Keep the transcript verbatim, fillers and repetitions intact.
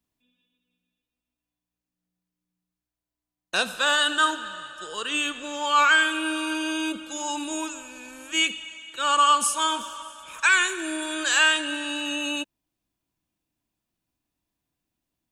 أفنضرب عنكم الذكر صفحا أن